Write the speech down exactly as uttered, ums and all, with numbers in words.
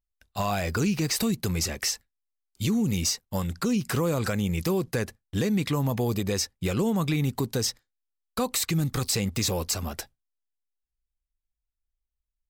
Aeg õigeks toitumiseks. Juunis on kõik Royal Canin'i tooted lemmikloomapoodides ja loomakliinikutes kakskümmend protsenti soodsamad.